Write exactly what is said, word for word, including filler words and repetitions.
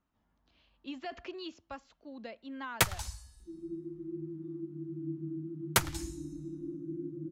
И заткнись, паскуда, и надо.